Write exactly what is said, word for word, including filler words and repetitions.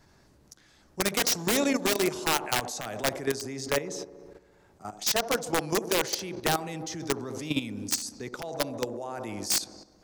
When it gets really, really hot outside, like it is these days, uh, shepherds will move their sheep down into the ravines. They call them the wadis.